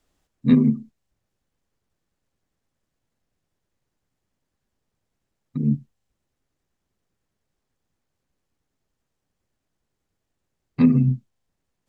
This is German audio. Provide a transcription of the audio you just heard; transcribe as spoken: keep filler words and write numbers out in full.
Hm, hm, hm.